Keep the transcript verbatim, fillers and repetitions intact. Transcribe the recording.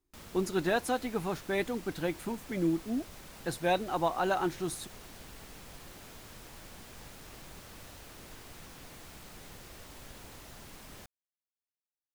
Unsere derzeitige Verspätung beträgt fünf Minuten, es werden aber alle Anschlusszüge